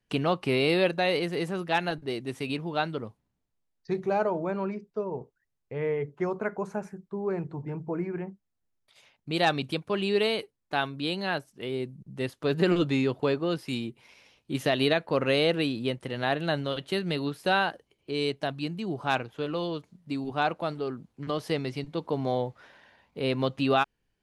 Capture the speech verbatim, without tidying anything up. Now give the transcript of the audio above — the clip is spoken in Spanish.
que no, que de verdad es- esas ganas de, de seguir jugándolo. Sí, claro, bueno, listo. Eh, ¿qué otra cosa haces tú en tu tiempo libre? Mira, mi tiempo libre también as- eh, después de los videojuegos y, y salir a correr y, y entrenar en las noches, me gusta eh, también dibujar. Suelo dibujar cuando, no sé, me siento como eh, motivado